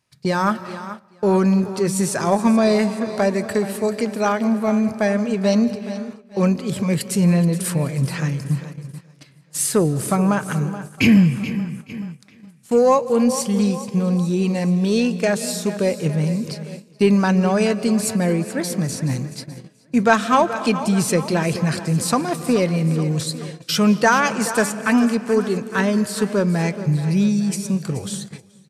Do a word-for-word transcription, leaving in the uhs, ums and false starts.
Ja, und es ist auch einmal bei der Köf vorgetragen worden beim Event und ich möchte es Ihnen nicht vorenthalten. So, fangen wir an. Vor uns liegt nun jener mega super Event, den man neuerdings Merry Christmas nennt. Überhaupt geht dieser gleich nach den Sommerferien los. Schon da ist das Angebot in allen Supermärkten riesengroß.